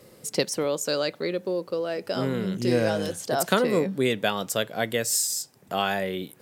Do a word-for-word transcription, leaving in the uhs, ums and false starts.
tips were also like read a book or like um mm, do yeah. other stuff. It's kind too. of a weird balance. Like I guess I